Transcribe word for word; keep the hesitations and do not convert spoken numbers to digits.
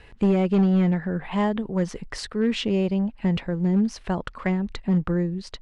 The agony in her head was excruciating, and her limbs felt cramped and bruised.